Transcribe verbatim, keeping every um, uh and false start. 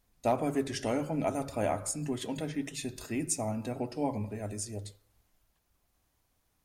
Dabei wird die Steuerung aller drei Achsen durch unterschiedliche Drehzahlen der Rotoren realisiert.